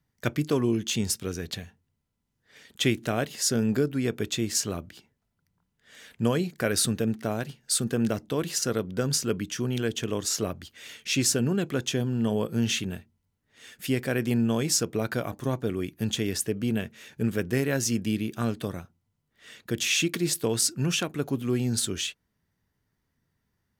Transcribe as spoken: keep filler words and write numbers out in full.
Capitolul cincisprezece. Cei tari să îngăduie pe cei slabi. Noi, care suntem tari, suntem datori să răbdăm slăbiciunile celor slabi și să nu ne plăcem nouă înșine. Fiecare din noi să placă aproapelui în ce este bine, în vederea zidirii altora. Căci și Hristos nu și-a plăcut lui însuși,